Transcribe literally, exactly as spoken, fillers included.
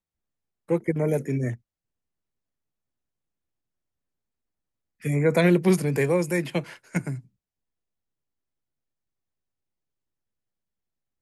Creo que no le atiné. Sí, yo también le puse treinta y dos, de hecho.